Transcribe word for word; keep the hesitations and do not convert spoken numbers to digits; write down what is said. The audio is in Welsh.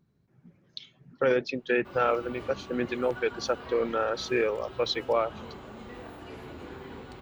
Roeddet ti'n dweud na fyddwn ni gallu mynd i nofio dydd Sadwrn a Sul a physi gwallt.